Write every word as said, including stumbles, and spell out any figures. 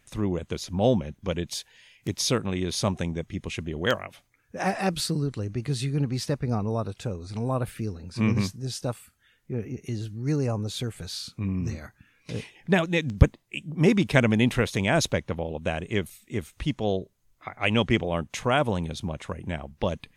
through at this moment, but it's it certainly is something that people should be aware of. A- absolutely, because you're going to be stepping on a lot of toes and a lot of feelings. Mm-hmm. I mean, this, this stuff you know, is really on the surface mm. there. Now, but maybe kind of an interesting aspect of all of that, if if people, I know people aren't traveling as much right now, but